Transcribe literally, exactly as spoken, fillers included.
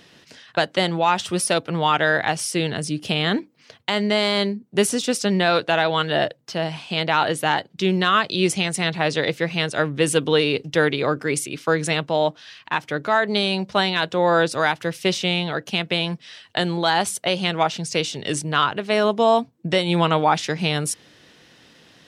but then wash with soap and water as soon as you can. And then this is just a note that I wanted to, to hand out is that do not use hand sanitizer if your hands are visibly dirty or greasy. For example, after gardening, playing outdoors, or after fishing or camping, unless a hand washing station is not available, then you want to wash your hands.